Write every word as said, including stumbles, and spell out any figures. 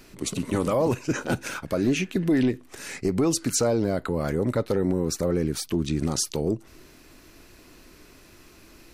пустить не удавалось, а подлещики были. И был специальный аквариум, который мы выставляли в студии на стол.